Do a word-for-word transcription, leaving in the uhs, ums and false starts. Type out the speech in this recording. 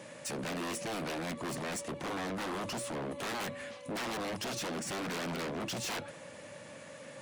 se dalje istina da je neko iz vlasti prvo učestvovao u tome, danom učešća Aleksandra i Andreja Vučića